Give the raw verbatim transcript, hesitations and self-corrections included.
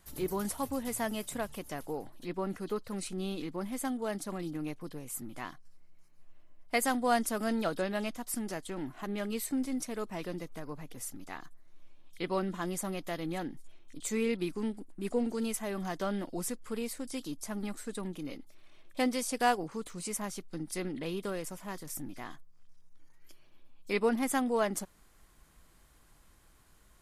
일본 서부 해상에 추락했다고 일본 교도통신이 일본 해상보안청을 인용해 보도했습니다. 해상보안청은 여덟 명의 탑승자 중 한 명이 숨진 채로 발견됐다고 밝혔습니다. 일본 방위성에 따르면 주일 미군, 미공군이 사용하던 오스프리 수직 이착륙 수종기는 현지 시각 오후 두 시 사십 분쯤 레이더에서 사라졌습니다. 일본 해상보안청